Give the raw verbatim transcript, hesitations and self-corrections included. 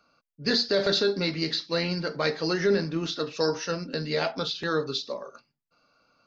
This deficit may be explained by collision-induced absorption in the atmosphere of the star.